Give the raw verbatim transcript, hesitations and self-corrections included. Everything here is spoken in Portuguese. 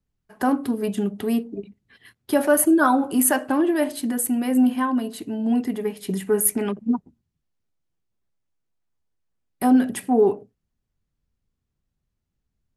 tanto vídeo no Twitter que eu falei assim, não, isso é tão divertido assim mesmo, e realmente muito divertido. Tipo assim, não, eu, não- tipo,